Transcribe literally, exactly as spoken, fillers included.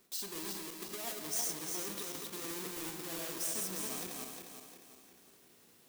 to the brightness of the